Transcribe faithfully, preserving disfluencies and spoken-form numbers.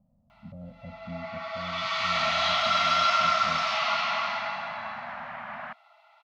but I think it's